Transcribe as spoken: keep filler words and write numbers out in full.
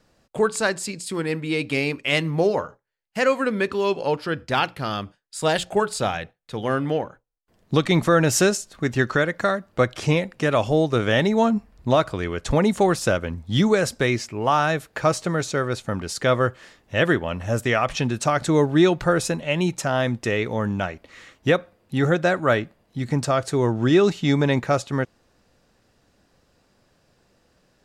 courtside seats to an N B A game, and more. Head over to MichelobUltra.com slash courtside to learn more. Looking for an assist with your credit card, but can't get a hold of anyone? Luckily, with twenty-four seven U S-based live customer service from Discover, everyone has the option to talk to a real person anytime, day or night. Yep, you heard that right. You can talk to a real human and customer